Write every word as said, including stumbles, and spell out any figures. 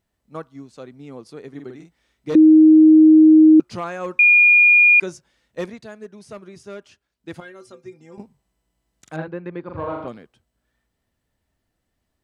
not you, sorry, me also, everybody, get to try out, because every time they do some research, they find out something new, and then they make a product on it.